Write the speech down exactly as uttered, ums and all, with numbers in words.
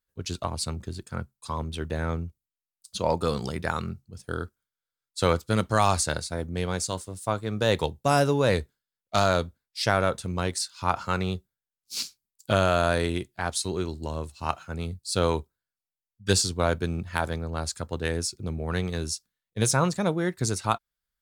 which is awesome because it kind of calms her down. So I'll go and lay down with her. So it's been a process. I made myself a fucking bagel. By the way, uh, shout out to Mike's Hot Honey. Uh, I absolutely love hot honey. So this is what I've been having the last couple of days in the morning is, and it sounds kind of weird because it's hot.